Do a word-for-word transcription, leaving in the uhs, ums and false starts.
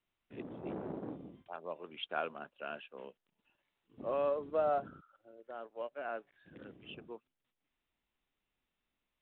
در واقع بیشتر مطرح شد و در واقع از میشه گفت